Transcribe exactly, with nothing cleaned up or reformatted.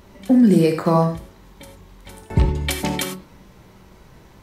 U mlijeko.